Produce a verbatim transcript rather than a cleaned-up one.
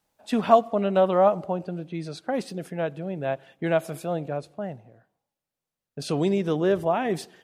to help one another out and point them to Jesus Christ. And if you're not doing that, you're not fulfilling God's plan here. And so we need to live lives